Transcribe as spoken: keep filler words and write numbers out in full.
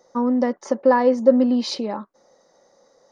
Town that supplies the militia.